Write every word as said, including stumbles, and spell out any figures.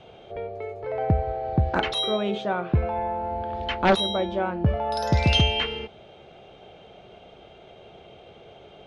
Croatia, Azerbaijan.